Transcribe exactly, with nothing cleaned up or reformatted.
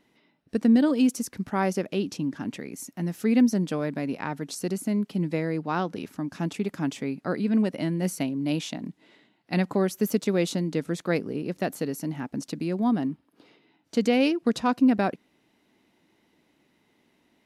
But the Middle East is comprised of eighteen countries, and the freedoms enjoyed by the average citizen can vary wildly from country to country or even within the same nation. And of course, the situation differs greatly if that citizen happens to be a woman. Today, we're talking about